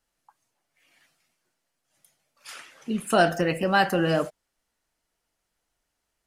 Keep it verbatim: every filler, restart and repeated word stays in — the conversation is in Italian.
Il forte era chiamato Leopold.